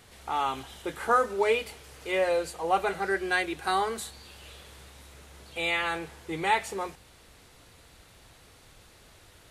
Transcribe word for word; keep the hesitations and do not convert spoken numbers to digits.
Um, the curb weight is eleven ninety pounds, and the maximum